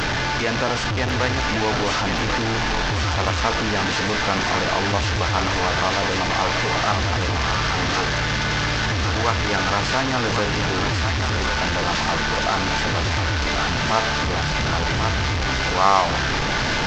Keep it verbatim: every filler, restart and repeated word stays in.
Di antara sekian banyak buah-buahan itu, salah satu yang disebutkan oleh Allah Subhanahu wa Ta'ala dalam Al-Quran adalah anggur. Buah yang rasanya lezat itu disebutkan dalam Al-Quran sebanyak empat belas kali. Wow!